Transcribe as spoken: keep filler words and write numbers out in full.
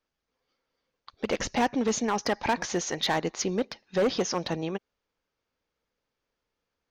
Mit Expertenwissen aus der Praxis entscheidet sie mit, welches Unternehmen